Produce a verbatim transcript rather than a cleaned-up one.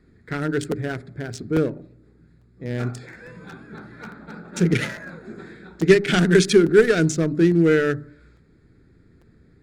Congress would have to pass a bill. And to get, to get Congress to agree on something where